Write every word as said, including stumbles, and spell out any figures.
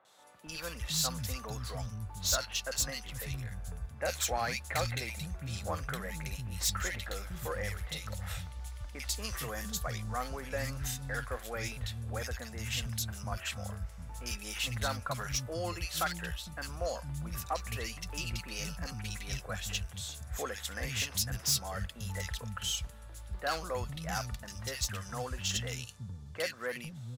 even if something goes wrong, such as an engine failure. That's why calculating V one correctly is critical for every takeoff. It's influenced by runway length, aircraft weight, weather conditions, and much more. Aviation Exam covers all these factors and more with up-to-date A T P L and P P L questions, full explanations, and smart e-textbooks. Download the app and test your knowledge today. Get ready